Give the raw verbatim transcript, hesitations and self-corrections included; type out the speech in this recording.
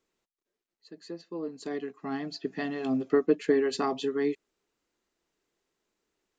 Successful insider crimes depended on the perpetrator's observation.